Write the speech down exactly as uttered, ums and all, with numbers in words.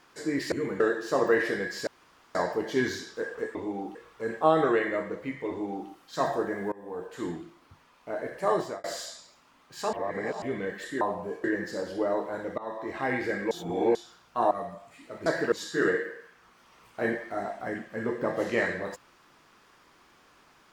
the human celebration itself, which is uh, who, an honoring of the people who suffered in World War Two. Uh, it tells us something about human experience as well, and about the highs and lows of, of the secular spirit. I, uh, I, I looked up again what's